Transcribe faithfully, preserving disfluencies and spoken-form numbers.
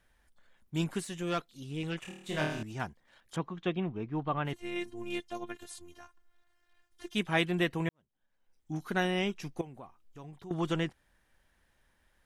밍크스 조약 이행을 촉진하기 위한 적극적인 외교 방안에 대해 논의했다고 밝혔습니다. 특히 바이든 대통령은 우크라이나의 주권과 영토 보전에